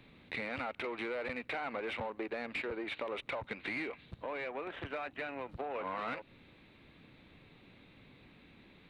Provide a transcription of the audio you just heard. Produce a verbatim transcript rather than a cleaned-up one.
Ken, I told you that any time. I just want to be damn sure these fellas talking to you. Oh, yeah, well, this is our general board. All right.